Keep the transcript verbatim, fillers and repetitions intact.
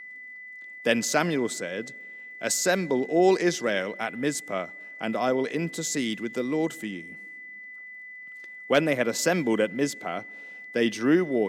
Then Samuel said, "Assemble all Israel at Mizpah, and I will intercede with the Lord for you." When they had assembled at Mizpah, they drew water